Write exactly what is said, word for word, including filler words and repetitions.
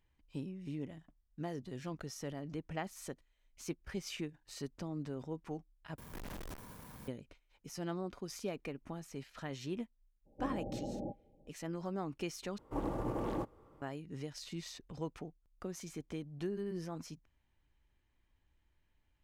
Et vu la masse de gens que cela déplace, c'est précieux ce temps de repos à préparer. Et cela montre aussi à quel point c'est fragile, par acquis, et que ça nous remet en question travail versus repos, comme si c'était deux entités.